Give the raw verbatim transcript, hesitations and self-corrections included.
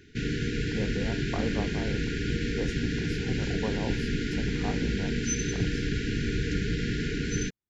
Der Berg Balberwald liegt westlich des Henne-Oberlaufs zentral im Märkischen Kreis.